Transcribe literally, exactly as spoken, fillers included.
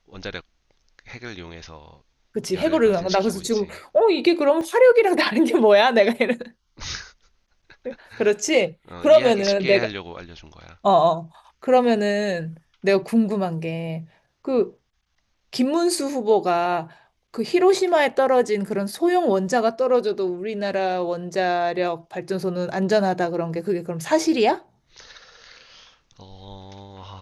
원자력 핵을 이용해서 그치, 열을 핵으로 이용한 거. 나 그래서 발생시키고 지금, 있지. 어, 이게 그럼 화력이랑 다른 게 뭐야? 내가 이런. 그렇지? 어, 이해하기 그러면은 쉽게 내가, 하려고 알려준 거야. 어, 어. 그러면은 내가 궁금한 게, 그, 김문수 후보가 그 히로시마에 떨어진 그런 소형 원자가 떨어져도 우리나라 원자력 발전소는 안전하다 그런 게 그게 그럼 사실이야? 어,